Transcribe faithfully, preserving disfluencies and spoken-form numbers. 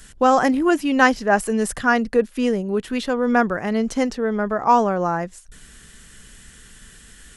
Well, and who has united us in this kind, good feeling, which we shall remember and intend to remember all our lives?